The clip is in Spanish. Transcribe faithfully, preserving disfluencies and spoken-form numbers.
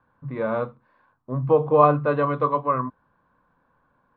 cantidad un poco alta, ya me toca poner